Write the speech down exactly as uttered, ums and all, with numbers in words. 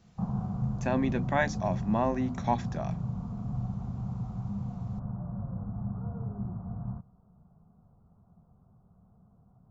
Tell me the price of Maili Kofta.